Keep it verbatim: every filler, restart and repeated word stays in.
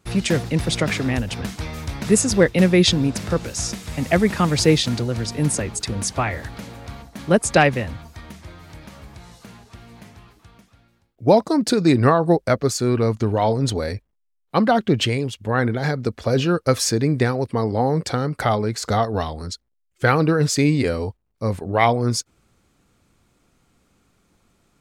Future of Infrastructure Management. This is where innovation meets purpose, and every conversation delivers insights to inspire. Let's dive in. Welcome to the inaugural episode of The Rollins Way. I'm Doctor James Bryant, and I have the pleasure of sitting down with my longtime colleague, Scott Rollins, founder and C E O of Rollins.